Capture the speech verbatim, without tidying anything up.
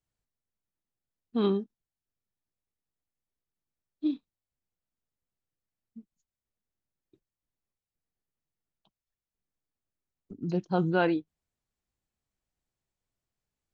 إمم. بتهزري!